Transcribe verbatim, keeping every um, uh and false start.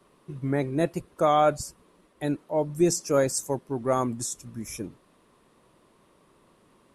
Magnetic cards an obvious choice for program distribution.